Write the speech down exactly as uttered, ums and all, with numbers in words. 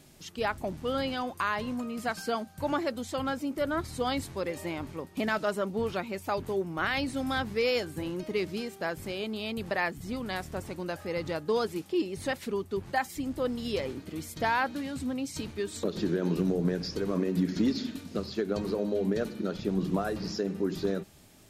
que acompanham a imunização, como a redução nas internações, por exemplo. Reinaldo Azambuja ressaltou mais uma vez em entrevista à C N N Brasil nesta segunda-feira, dia doze, que isso é fruto da sintonia entre o Estado e os municípios. Nós tivemos um momento extremamente difícil, nós chegamos a um momento que nós tínhamos mais de cem por cento